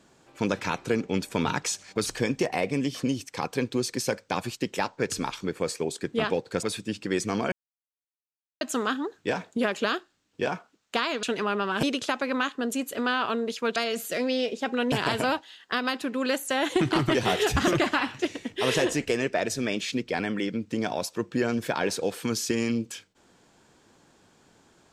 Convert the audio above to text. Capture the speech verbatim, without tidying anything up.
von der Katrin und von Max. Was könnt ihr eigentlich nicht? Katrin, du hast gesagt, darf ich die Klappe jetzt machen, bevor es losgeht ja. beim Podcast? Was für dich gewesen einmal? Zu machen? Ja. Ja, klar. Ja. Geil, schon immer mal machen. Die, die Klappe gemacht, man sieht's immer und ich wollte, weil es irgendwie, ich habe noch nie, also einmal To-Do-Liste. Abgehakt. Abgehakt. Aber seid ihr generell beide so Menschen, die gerne im Leben Dinge ausprobieren, für alles offen sind?